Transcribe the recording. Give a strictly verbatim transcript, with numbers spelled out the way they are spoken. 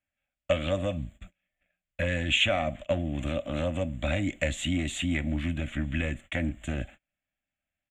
غضب شعب أو غضب هيئة سياسية موجودة في البلاد كانت